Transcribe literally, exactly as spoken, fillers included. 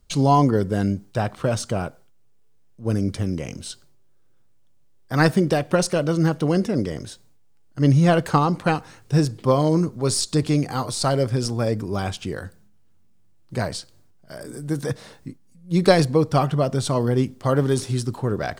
longer than Dak Prescott winning ten games. And I think Dak Prescott doesn't have to win ten games. I mean, he had a compound. His bone was sticking outside of his leg last year. Guys, uh, the, the, you guys both talked about this already. Part of it is he's the quarterback.